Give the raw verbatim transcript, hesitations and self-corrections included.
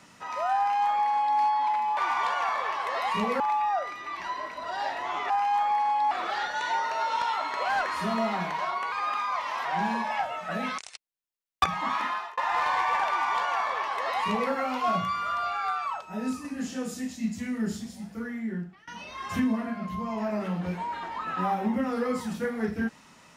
So we're, uh, I just need to show sixty-two or sixty-three or two hundred twelve, I don't know, but uh, we've been on the road since February third.